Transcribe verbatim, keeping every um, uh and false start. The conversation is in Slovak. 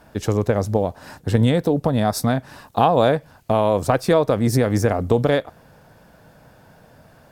čo to teraz bola. Takže nie je to úplne jasné, ale uh, zatiaľ tá vízia vyzerá dobre.